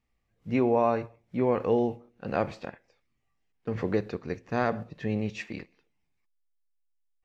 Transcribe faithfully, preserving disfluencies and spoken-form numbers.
D O I, U R L, and abstract. Don't forget to click tab between each field.